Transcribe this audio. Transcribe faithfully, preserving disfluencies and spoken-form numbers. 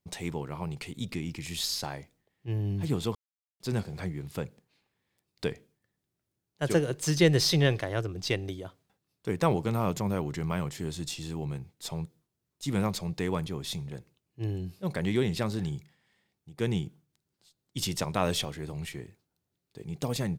table， 然后你可以一个一个去筛。嗯，他有时候真的很看缘分。对，那这个之间的信任感要怎么建立啊？对，但我跟他的状态，我觉得蛮有趣的是，其实我们从基本上从 day one 就有信任。嗯，那种感觉有点像是你，你跟你一起长大的小学同学，对你到现在你